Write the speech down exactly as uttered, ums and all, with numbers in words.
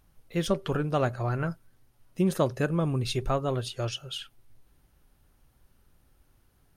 És al torrent de la Cabana, dins del terme municipal de les Llosses.